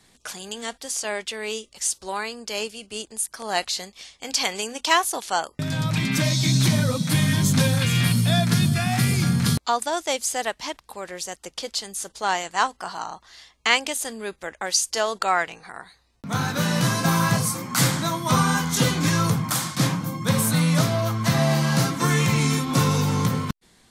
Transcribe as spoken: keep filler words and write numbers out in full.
cleaning up the surgery, exploring Davy Beaton's collection, and tending the castle folk. Although they've set up headquarters at the kitchen supply of alcohol, Angus and Rupert are still guarding her.